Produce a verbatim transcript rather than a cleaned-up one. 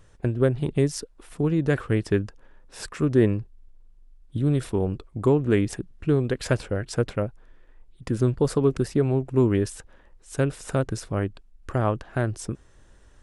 and when he is fully decorated, screwed in, uniformed, gold-laced, plumed, et cetera, et cetera, it is impossible to see a more glorious, self-satisfied, proud, handsome,